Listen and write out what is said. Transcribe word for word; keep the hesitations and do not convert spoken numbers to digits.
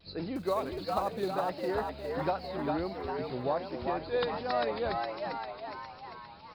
So you got it. Just hop in back here. You got some room. You can watch the kids. Hey, Johnny, yeah.